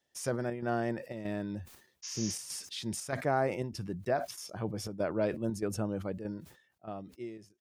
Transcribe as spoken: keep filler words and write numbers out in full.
seven ninety-nine, and Shinsekai Into the Depths, I hope I said that right. Lindsay will tell me if I didn't, um, is